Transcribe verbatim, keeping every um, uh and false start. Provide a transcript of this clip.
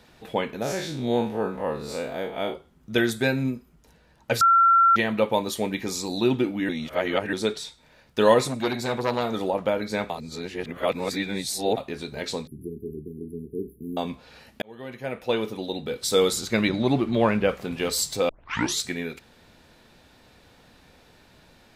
point, and that's the more important part. Is I, I, I, there's been, I've jammed up on this one because it's a little bit weird. I hears it. There are some good examples online. There's a lot of bad examples. Is it an excellent um, and we're going to kind of play with it a little bit. So it's, it's going to be a little bit more in depth than just uh, skinning it.